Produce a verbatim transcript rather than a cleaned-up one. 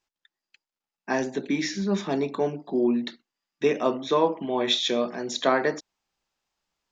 As the pieces of honeycomb cooled, they absorbed moisture and started